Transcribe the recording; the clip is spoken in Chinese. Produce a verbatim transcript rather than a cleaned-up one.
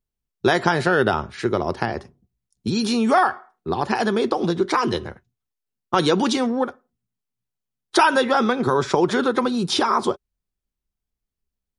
来看事儿的是个老太太，一进院老太太没动弹，就站在那儿啊，也不进屋了，站在院门口，手指头这么一掐算，